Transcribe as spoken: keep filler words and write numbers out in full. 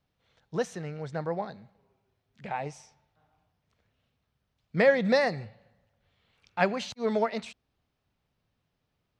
Listening was number one, guys. Married men, I wish you were more interested.